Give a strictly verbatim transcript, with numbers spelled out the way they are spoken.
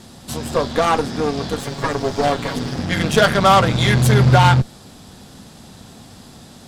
some stuff God is doing with this incredible broadcast. You can check them out at youtube dot